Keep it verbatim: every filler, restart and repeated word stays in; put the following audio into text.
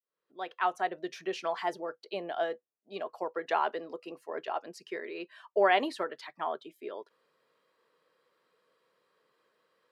like outside of the traditional has worked in a, you know, corporate job and looking for a job in security or any sort of technology field.